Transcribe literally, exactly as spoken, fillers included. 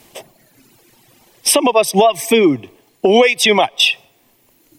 Some of us love food way too much.